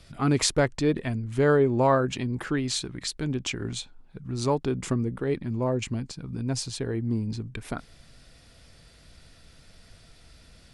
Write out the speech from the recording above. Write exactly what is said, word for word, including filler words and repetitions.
unexpected and very large increase of expenditures had resulted from the great enlargement of the necessary means of defense.